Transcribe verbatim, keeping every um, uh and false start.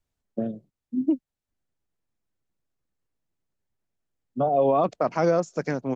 آه. لا هو اكتر حاجه يا اسطى كانت